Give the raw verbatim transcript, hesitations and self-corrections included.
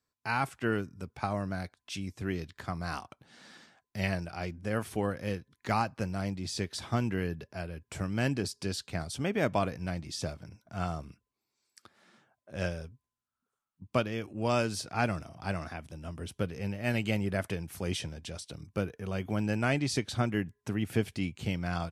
after the Power Mac G three had come out. And I, therefore, it got the ninety-six hundred at a tremendous discount. So maybe I bought it in ninety-seven. Um, uh, but it was, I don't know. I don't have the numbers. But, and, and again, you'd have to inflation adjust them. But it, like when the ninety-six hundred three fifty came out,